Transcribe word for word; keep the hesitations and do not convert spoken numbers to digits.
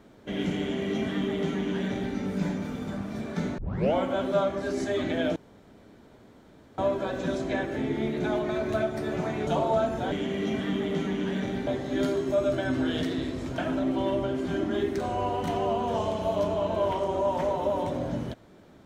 Warm and love to see him. Oh, that just can't be. Out and left and we know what that is. Thank you for the memories and the moments to recall.